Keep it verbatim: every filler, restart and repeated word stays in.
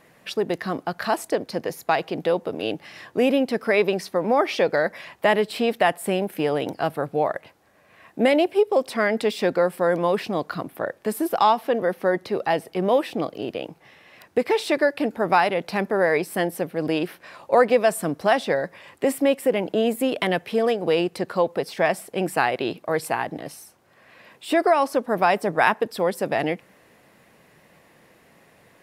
actually become accustomed to the spike in dopamine, leading to cravings for more sugar that achieve that same feeling of reward. Many people turn to sugar for emotional comfort. This is often referred to as emotional eating. Because sugar can provide a temporary sense of relief or give us some pleasure, this makes it an easy and appealing way to cope with stress, anxiety, or sadness. Sugar also provides a rapid source of energy